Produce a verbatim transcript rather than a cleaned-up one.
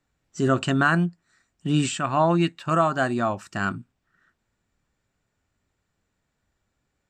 زیرا که من ریشه های تو را دریافتم.